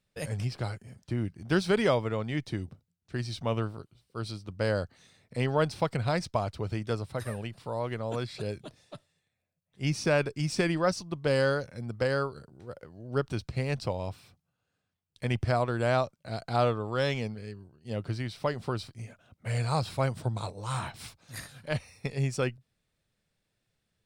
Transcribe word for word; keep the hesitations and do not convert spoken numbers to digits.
And he's got, dude, there's video of it on YouTube. Tracy Smothers versus the bear. And he runs fucking high spots with it. He does a fucking leapfrog and all this shit. He said he said he wrestled the bear, and the bear r- ripped his pants off, and he powdered out uh, out of the ring, and you know, because he was fighting for his you know, man, I was fighting for my life. And he's like,